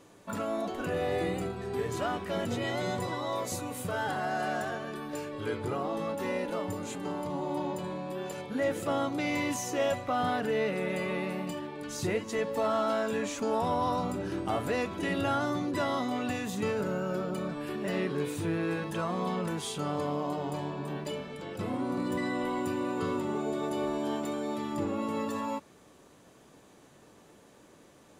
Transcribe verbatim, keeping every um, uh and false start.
Grand pré des Acadiens en souffert le grand dérangement. Les familles séparées, c'était pas le choix, avec des larmes dans les yeux et le feu dans le sang.